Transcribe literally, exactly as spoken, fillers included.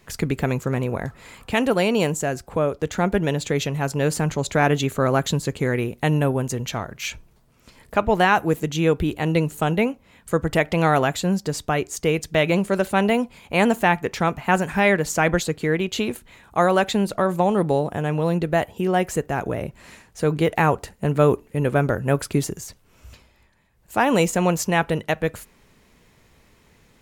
could be coming from anywhere. Ken Delanian says, quote, the Trump administration has no central strategy for election security and no one's in charge. Couple that with the G O P ending funding for protecting our elections despite states begging for the funding, and the fact that Trump hasn't hired a cybersecurity chief, our elections are vulnerable, and I'm willing to bet he likes it that way. So get out and vote in November. No excuses. Finally, someone snapped an epic